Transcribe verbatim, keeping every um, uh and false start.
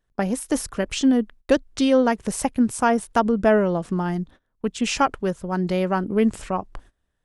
By his description, a good deal like the second-sized double barrel of mine, which you shot with one day round Winthrop.